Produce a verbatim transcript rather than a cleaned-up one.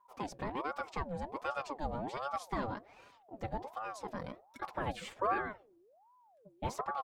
W tej sprawie no to chciałbym zapytać, dlaczego Łomża nie dostała tego dofinansowania. Odpowiedź już podałem. Jest to pewnie